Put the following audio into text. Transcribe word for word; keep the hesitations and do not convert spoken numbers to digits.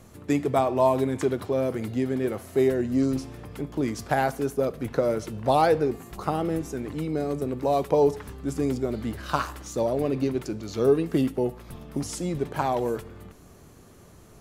think about logging into the club and giving it a fair use, then please pass this up, because by the comments and the emails and the blog posts, this thing is going to be hot. So I want to give it to deserving people who see the power